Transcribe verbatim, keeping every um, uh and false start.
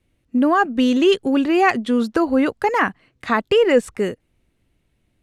ᱱᱚᱶᱟ ᱵᱤᱞᱤ ᱩᱞ ᱨᱮᱭᱟᱜ ᱡᱩᱥ ᱫᱚ ᱦᱩᱭᱩᱜ ᱠᱟᱱᱟ ᱠᱷᱟᱹᱴᱤ ᱨᱟᱹᱥᱠᱟᱹ ᱾